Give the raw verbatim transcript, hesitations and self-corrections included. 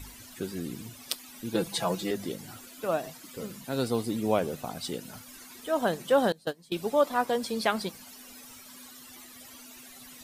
就是一个桥接点啊。对对、嗯，那个时候是意外的发现啊，就很就很神奇。不过它跟清香型